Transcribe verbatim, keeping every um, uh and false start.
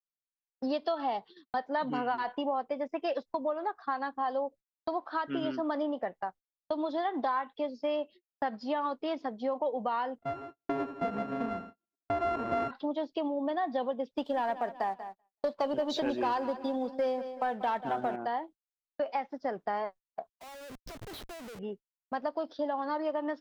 ये तो है, मतलब हुँ, हुँ। भगाती बहुत है, जैसे कि उसको बोलो ना खाना खा लो, तो वो हुँ, खाती है, हुँ। उसका मन ही नहीं करता। तो मुझे ना डाँट के जैसे सब्जियाँ होती हैं, सब्जियों को उबाल के मुझे उसके मुँह में ना ज़बरदस्ती खिलाना पड़ता है। तो कभी-कभी तो अच्छा जी। निकाल देती हूँ उसे, पर हाँ, डाँटना हाँ। पड़ता है, तो ऐसे चलता है। और सब कुछ कर देगी, मतलब कोई खिलौना भी अगर मैं